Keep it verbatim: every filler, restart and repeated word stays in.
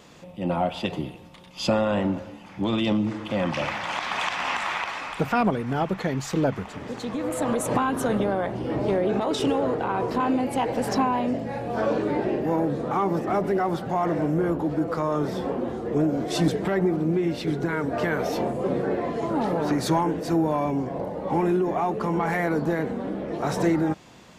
in our city. Signed, William Campbell. The family now became celebrities. Would you give us some response on your, your emotional uh, comments at this time? Well, I, was, I think I was part of a miracle because when she was pregnant with me, she was dying with cancer. Oh. See, so, I'm, so um, only little outcome I had of that, I stayed in.